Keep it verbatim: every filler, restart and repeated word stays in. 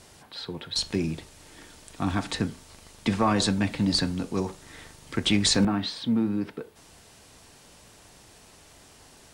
sort of speed. I'll have to devise a mechanism that will produce a nice, smooth but